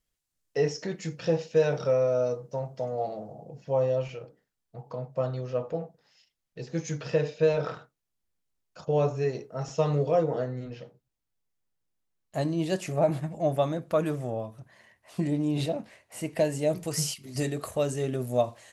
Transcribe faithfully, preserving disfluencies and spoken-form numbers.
Est-ce que tu préfères euh, dans ton voyage en campagne au Japon, est-ce que tu préfères croiser un samouraï ou un ninja? Un ninja, tu vas même, on va même pas le voir. Le ninja, c'est quasi impossible de le croiser et le voir.